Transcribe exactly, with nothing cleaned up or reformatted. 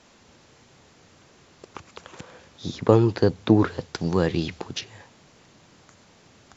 ебанутая дура тварь ебучая